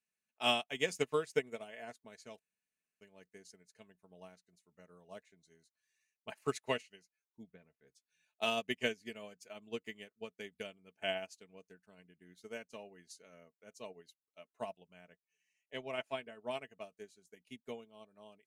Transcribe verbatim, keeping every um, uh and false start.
Uh, I guess the first thing that I ask myself something like this, and it's coming from Alaskans for Better Elections, is my first question is who benefits? Uh, because you know, it's I'm looking at what they've done in the past and what they're trying to do. So that's always uh, that's always uh, problematic. And what I find ironic about this is they keep going on and on,